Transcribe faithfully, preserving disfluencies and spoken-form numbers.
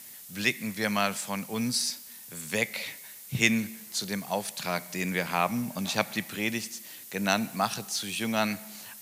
blicken wir mal von uns weg hin zu dem Auftrag, den wir haben. Und ich habe die Predigt genannt, mache zu Jüngern